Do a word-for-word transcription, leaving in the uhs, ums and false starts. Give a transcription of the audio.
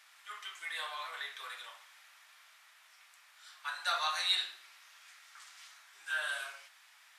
YouTube வீடியோவாக வெளியிட்டு வருகிறோம். அந்த வகையில் இந்த